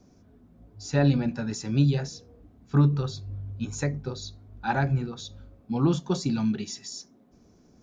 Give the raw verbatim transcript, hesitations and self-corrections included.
Se alimenta de semillas, frutos, insectos, arácnidos, moluscos y lombrices.